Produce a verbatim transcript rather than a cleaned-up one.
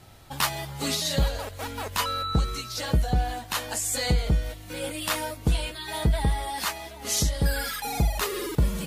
We should with each other. I said, video game lover. We should.